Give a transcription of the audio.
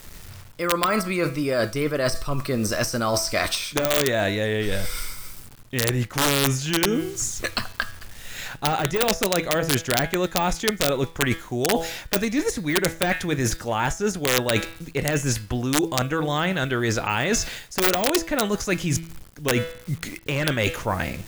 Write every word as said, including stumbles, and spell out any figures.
It reminds me of the uh, David S. Pumpkins S N L sketch. Oh, yeah, yeah, yeah, yeah. Any questions? Uh, I did also like Arthur's Dracula costume. Thought it looked pretty cool. But they do this weird effect with his glasses where, like, it has this blue underline under his eyes. So it always kind of looks like he's, like, anime crying.